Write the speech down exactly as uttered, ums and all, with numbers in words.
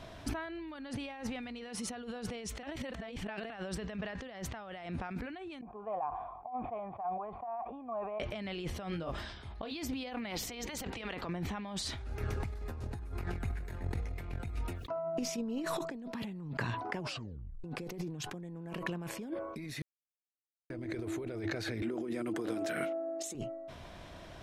Están, buenos días, bienvenidos y saludos de este treinta y tres grados de temperatura a esta hora en Pamplona y en Tudela, once en Sangüesa y nueve en Elizondo. Hoy es viernes seis de septiembre, comenzamos. ¿Y si mi hijo, que no para nunca, causa sin querer y nos ponen una reclamación? ¿Y si me quedo fuera de casa y luego ya no puedo entrar? Sí.